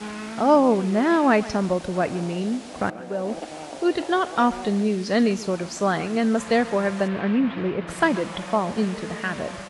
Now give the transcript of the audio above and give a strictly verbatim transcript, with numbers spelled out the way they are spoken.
"Oh, now I tumble to what you mean," cried Will, who did not often use any sort of slang, and must therefore have been unusually excited to fall into the habit.